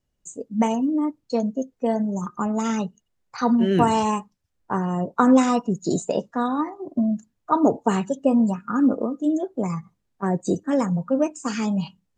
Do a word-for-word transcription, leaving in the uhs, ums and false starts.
sẽ bán nó trên cái kênh là online. Thông ừ. qua uh, online thì chị sẽ có um, có một vài cái kênh nhỏ nữa. Thứ nhất là uh, chị có làm một cái website nè,